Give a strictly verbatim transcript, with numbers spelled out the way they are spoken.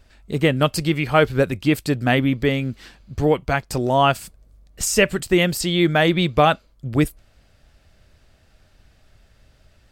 Again, not to give you hope about The Gifted maybe being brought back to life, separate to the M C U maybe, but with